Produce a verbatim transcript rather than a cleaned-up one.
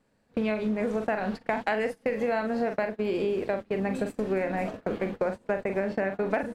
opinią innych Złota Rączka, ale stwierdziłam, że Barbie i Rob jednak zasługuje na jakikolwiek głos, dlatego że był bardzo